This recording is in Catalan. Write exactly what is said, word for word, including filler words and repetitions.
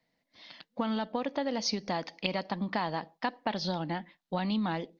Quan la porta de la ciutat era tancada, cap persona o animal